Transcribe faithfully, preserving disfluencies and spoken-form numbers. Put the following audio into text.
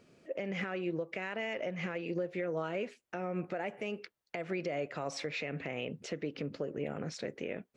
in how you look at it and how you live your life. Um, but I think every day calls for champagne, to be completely honest with you.